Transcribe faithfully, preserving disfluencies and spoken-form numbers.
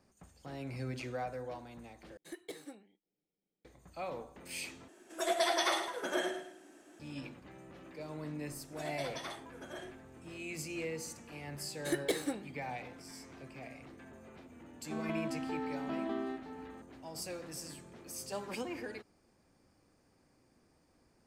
Playing Who Would You Rather while my neck hurts. Oh. Keep going this way. Easiest answer, you guys. Okay. Do I need to keep going? Also, this is still really hurting.